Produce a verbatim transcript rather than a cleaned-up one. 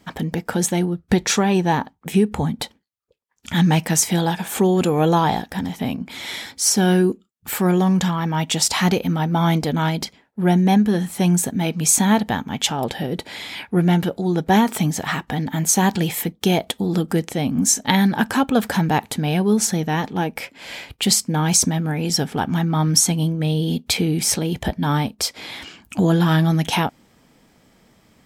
happen because they would betray that viewpoint and make us feel like a fraud or a liar kind of thing. So for a long time, I just had it in my mind, and I'd remember the things that made me sad about my childhood, remember all the bad things that happened, and sadly forget all the good things. And a couple have come back to me, I will say that, like just nice memories of like my mum singing me to sleep at night or lying on the couch